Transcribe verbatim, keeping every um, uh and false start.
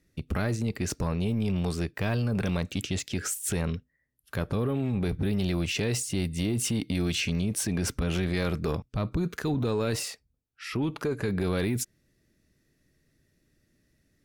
и праздник исполнением музыкально-драматических сцен, в котором бы приняли участие дети и ученицы госпожи Виардо. Попытка удалась. Шутка, как говорится,